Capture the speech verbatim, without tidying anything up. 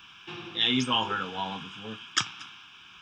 Yeah, you've all heard of Walla before.